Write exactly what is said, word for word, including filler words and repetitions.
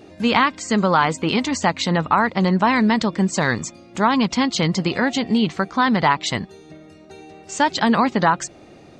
The act symbolized the intersection of art and environmental concerns, drawing attention to the urgent need for climate action. Such unorthodox